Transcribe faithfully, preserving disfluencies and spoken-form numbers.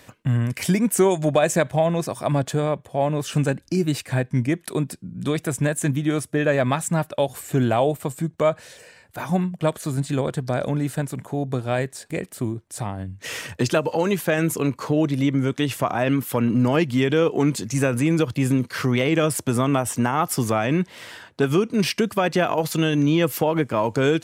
Klingt so, wobei es ja Pornos, auch Amateur-Pornos, schon seit Ewigkeiten gibt und durch das Netz sind Videos, Bilder ja massenhaft auch für lau verfügbar. Warum, glaubst du, sind die Leute bei OnlyFans und Co. bereit, Geld zu zahlen? Ich glaube, OnlyFans und Co., die leben wirklich vor allem von Neugierde und dieser Sehnsucht, diesen Creators besonders nah zu sein. Da wird ein Stück weit ja auch so eine Nähe vorgegaukelt.